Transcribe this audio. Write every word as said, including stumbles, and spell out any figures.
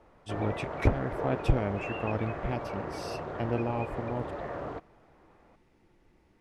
I want to clarify terms regarding patents and allow for multiple